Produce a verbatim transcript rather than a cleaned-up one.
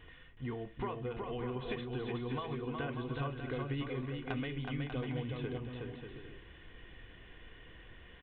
your brother or your sister or your mum or your dad has decided to go vegan and maybe you don't want to.